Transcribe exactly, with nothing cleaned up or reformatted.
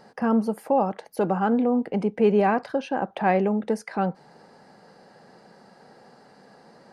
kam sofort zur Behandlung in die pädiatrische Abteilung des Krankenhauses.